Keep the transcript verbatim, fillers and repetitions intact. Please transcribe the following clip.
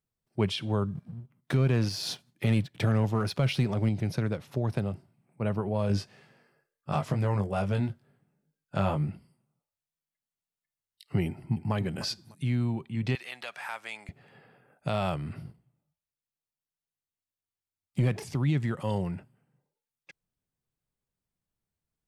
which were good as any turnover, especially like when you consider that fourth and whatever it was uh, from their own eleven. Um, I mean, my goodness, you you did end up having, um, you had three of your own